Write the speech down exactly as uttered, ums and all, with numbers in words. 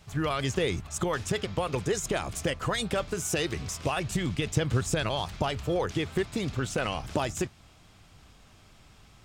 Through August eighth, score ticket bundle discounts that crank up the savings. Buy two, get ten percent off. Buy four, get fifteen percent off. Buy six.